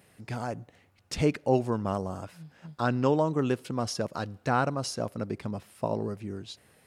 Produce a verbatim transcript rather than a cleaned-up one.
God, take over my life. Mm-hmm. I no longer live to myself. I die to myself and I become a follower of yours.